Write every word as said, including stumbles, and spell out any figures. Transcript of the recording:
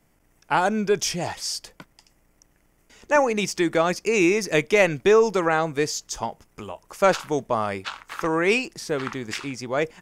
And a chest. Now what we need to do, guys, is, again, build around this top block. First of all, by three, so we do this easy way.